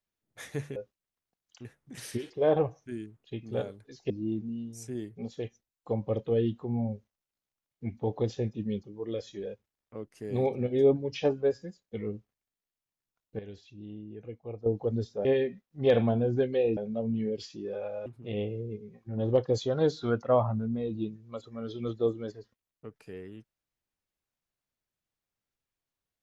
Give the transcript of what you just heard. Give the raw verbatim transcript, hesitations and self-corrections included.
Sí, claro, Sí, sí, claro. dale. Es que allí, Sí, no sé, comparto ahí como un poco el sentimiento por la ciudad. ok, No, no he ido muchas veces, pero, pero sí recuerdo cuando estaba. Eh, mi hermana es de Medellín, en la universidad. ujú, Eh, en unas vacaciones estuve trabajando en Medellín, más o menos unos dos meses. ok.